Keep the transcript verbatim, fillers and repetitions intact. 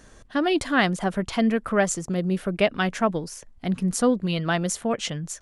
How many times have her tender caresses made me forget my troubles, and consoled me in my misfortunes?